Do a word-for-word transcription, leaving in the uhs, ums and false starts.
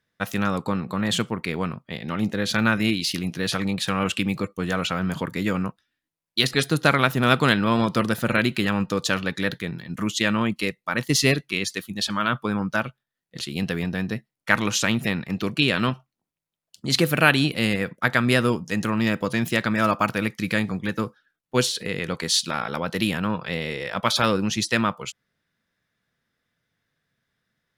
relacionado con, con eso porque, bueno, eh, no le interesa a nadie y si le interesa a alguien que son los químicos, pues ya lo saben mejor que yo, ¿no? Y es que esto está relacionado con el nuevo motor de Ferrari que ya montó Charles Leclerc en, en Rusia, ¿no? Y que parece ser que este fin de semana puede montar, el siguiente evidentemente, Carlos Sainz en, en Turquía, ¿no? Y es que Ferrari eh, ha cambiado, dentro de la unidad de potencia, ha cambiado la parte eléctrica, en concreto, pues eh, lo que es la, la batería, ¿no? Eh, ha pasado de un sistema, pues,